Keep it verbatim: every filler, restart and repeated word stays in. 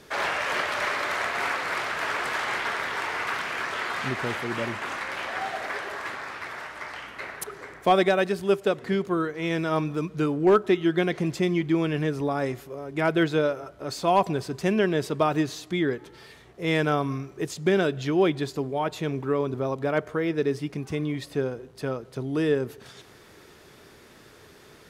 Let me pray for you, buddy. Father God, I just lift up Cooper and um, the, the work that you're going to continue doing in his life. Uh, God, there's a, a softness, a tenderness about his spirit. And um, it's been a joy just to watch him grow and develop. God, I pray that as he continues to, to, to live